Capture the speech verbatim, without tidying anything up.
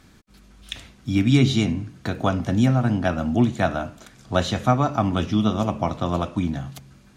Hi havia gent que quan tenia l'arengada embolicada l'aixafava amb l'ajuda de la porta de la cuina.